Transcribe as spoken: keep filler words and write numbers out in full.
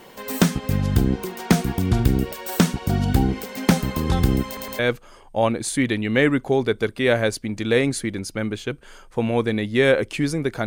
On Sweden. You may recall that Turkey has been delaying Sweden's membership for more than a year, accusing the country